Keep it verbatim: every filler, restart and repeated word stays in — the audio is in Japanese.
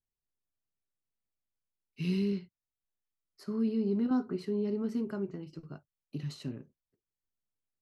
ええ、そういう夢ワーク一緒にやりませんかみたいな人がいらっしゃる。